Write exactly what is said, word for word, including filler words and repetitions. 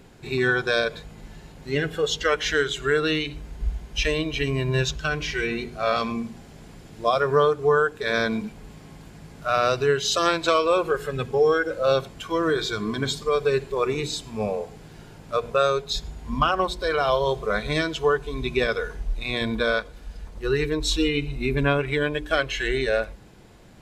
here that the infrastructure is really changing in this country. Um, a lot of road work, and uh, there's signs all over from the Board of Tourism, Ministro de Turismo, about manos de la obra, hands working together. And uh, you'll even see, even out here in the country, uh,